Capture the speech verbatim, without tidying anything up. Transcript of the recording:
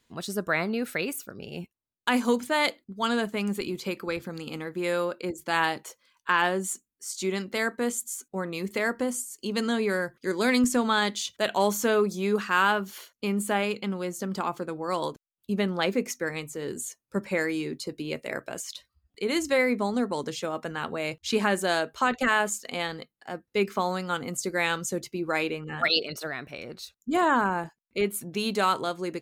which is a brand new phrase for me. I hope that one of the things that you take away from the interview is that as student therapists or new therapists, even though you're you're learning so much, that also you have insight and wisdom to offer the world. Even life experiences prepare you to be a therapist. It is very vulnerable to show up in that way. She has a podcast and a big following on Instagram. So to be writing that. Great Instagram page. Yeah. It's the dot lovely